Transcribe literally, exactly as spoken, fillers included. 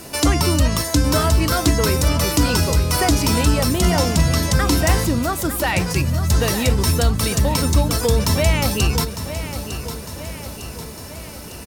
oito um nove nove dois cinco cinco sete seis seis um. Acesse o nosso site danilo sampli ponto com ponto br.